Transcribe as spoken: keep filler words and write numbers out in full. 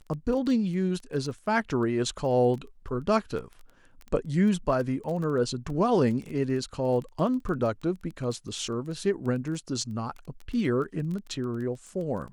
A building used as a factory is called productive, but used by the owner as a dwelling, it is called unproductive because the service it renders does not appear in material form.